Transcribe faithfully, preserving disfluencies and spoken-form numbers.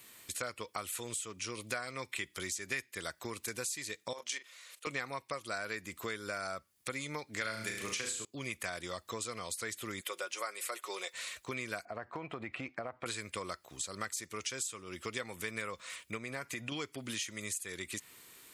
Il magistrato Alfonso Giordano, che presiedette la Corte d'Assise. Oggi torniamo a parlare di quel primo grande processo unitario a Cosa Nostra istruito da Giovanni Falcone, con il racconto di chi rappresentò l'accusa. Al maxi processo, lo ricordiamo, vennero nominati due pubblici ministeri,